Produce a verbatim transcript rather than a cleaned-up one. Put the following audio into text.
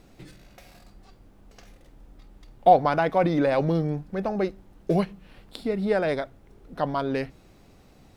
ออกมาได้ก็ดีแล้วมึงไม่ต้องไปโอ๊ยเครียดเหี้ยอะไรกับกับมันเลย